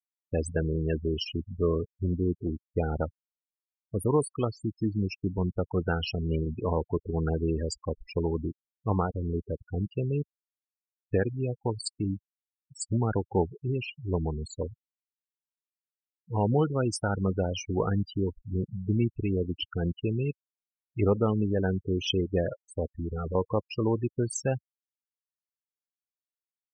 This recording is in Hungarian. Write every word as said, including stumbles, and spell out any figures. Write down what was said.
kezdeményezésükből indult útjára. Az orosz klasszicizmus kibontakozása négy alkotó nevéhez kapcsolódik, a már említett Kantjánét, Tergyiakovszkij, Szumarokov és Lomonoszov. A moldvai származású Antioch Dmitrijevics Kantjánét irodalmi jelentősége szatírával kapcsolódik össze,